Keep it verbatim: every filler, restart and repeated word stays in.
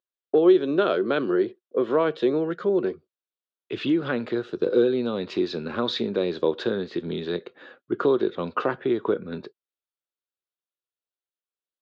or even no memory of writing or recording. If you hanker for the early nineties and the halcyon days of alternative music, recorded on crappy equipment